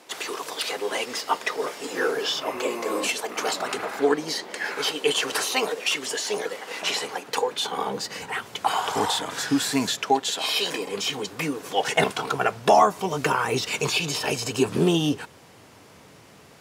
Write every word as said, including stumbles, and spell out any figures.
Beautiful. She had legs up to her ears. Okay, dude. She's like dressed like in the forties. And she, and she was the singer there. She was the singer there. She sang like torch songs. And I, oh. Torch songs? Who sings torch songs? She did, and she was beautiful. And I'm talking about a bar full of guys, and she decides to give me